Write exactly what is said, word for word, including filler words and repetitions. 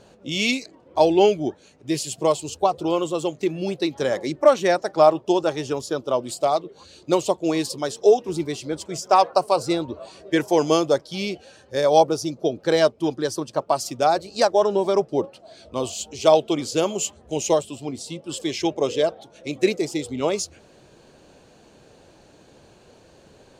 E ao longo desses próximos quatro anos nós vamos ter muita entrega. E projeta, claro, toda a região central do estado, não só com esse, mas outros investimentos que o estado está fazendo, performando aqui é, obras em concreto, ampliação de capacidade e agora o novo aeroporto. Nós já autorizamos, consórcio dos municípios, fechou o projeto em trinta e seis milhões.